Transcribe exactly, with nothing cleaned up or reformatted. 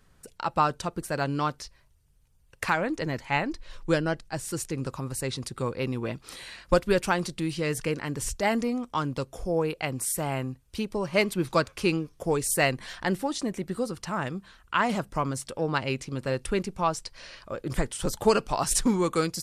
about topics that are not current and at hand, we are not assisting the conversation to go anywhere. What we are trying to do here is gain understanding on the Khoi and San people. Hence, we've got King Khoi San. Unfortunately, because of time, I have promised all my A-teamers that at twenty past, or in fact, it was quarter past, we were going to